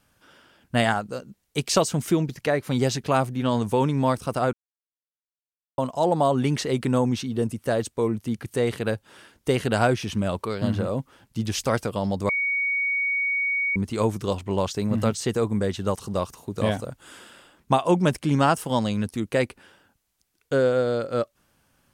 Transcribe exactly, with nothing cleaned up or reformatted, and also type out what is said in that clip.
Nou ja, ik zat zo'n filmpje te kijken van Jesse Klaver die dan de woningmarkt gaat uit. Gewoon allemaal links-economische identiteitspolitieken tegen de, tegen de huisjesmelker en mm-hmm. zo. Die de starter allemaal dwars met die overdrachtsbelasting. Want mm-hmm. daar zit ook een beetje dat gedachtegoed ja. achter. Maar ook met klimaatverandering natuurlijk. Kijk, uh, uh,